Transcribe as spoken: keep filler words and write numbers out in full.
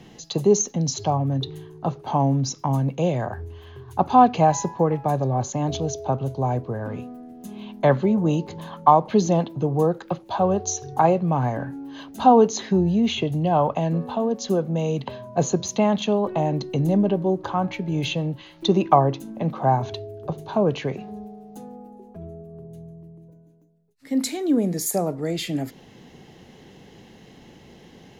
to this installment of Poems on Air, a podcast supported by the Los Angeles Public Library. Every week, I'll present the work of poets I admire, poets who you should know, and poets who have made a substantial and inimitable contribution to the art and craft of poetry. Continuing the celebration of